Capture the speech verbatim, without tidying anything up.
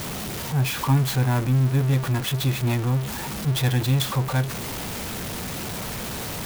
Aż w końcu rabin wybiegł naprzeciw niego i czarodziejsko kar...